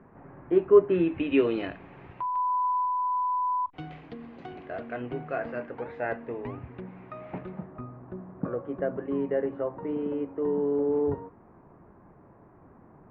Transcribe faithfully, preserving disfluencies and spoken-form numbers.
Ikuti videonya. Kita akan buka satu persatu. Kalau kita beli dari Shopee itu